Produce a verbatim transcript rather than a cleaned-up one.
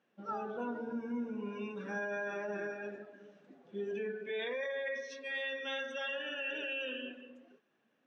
अलम है फिर पेश नजर